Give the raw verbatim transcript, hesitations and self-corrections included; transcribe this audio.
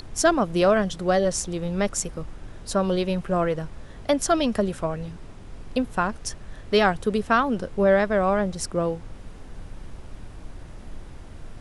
Some of the orange dwellers live in Mexico, some live in Florida, and some in California. In fact, they are to be found wherever oranges grow.